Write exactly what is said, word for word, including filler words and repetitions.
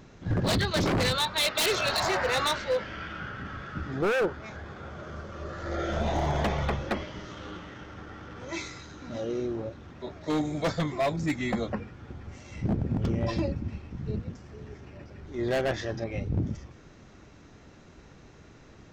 Wajen ba shi da ma kai bai shi da shi da ma fo. Wo. Aiwa. Ko babu sike ko. Yeah. Iza ka shata kai.